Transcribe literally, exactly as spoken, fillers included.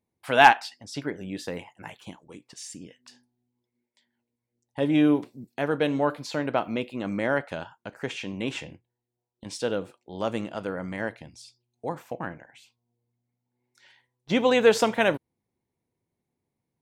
for that, and secretly you say, and I can't wait to see it. Have you ever been more concerned about making America a Christian nation instead of loving other Americans or foreigners? Do you believe there's some kind of